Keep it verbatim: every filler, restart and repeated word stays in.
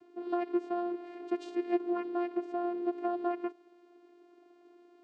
Microphone, just to get one microphone, one microphone.